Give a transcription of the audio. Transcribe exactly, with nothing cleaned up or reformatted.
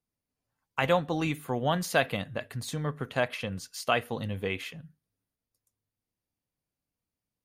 I don't believe for one second that consumer protections stifle innovation.